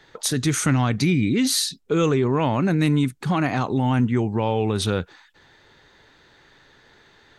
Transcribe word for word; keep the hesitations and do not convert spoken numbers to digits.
lots of different ideas earlier on, and then you've kind of outlined your role as a